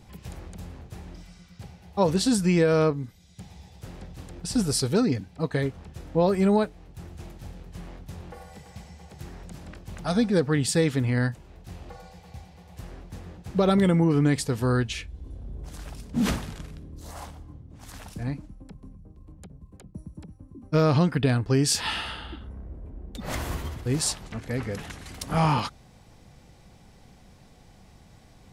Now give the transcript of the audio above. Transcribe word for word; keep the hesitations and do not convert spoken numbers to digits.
Oh, this is the, um... This is the civilian. Okay. Well, you know what? I think they're pretty safe in here. But I'm gonna move them next to Verge. Okay. Uh, hunker down, please. Please? Okay, good. Oh.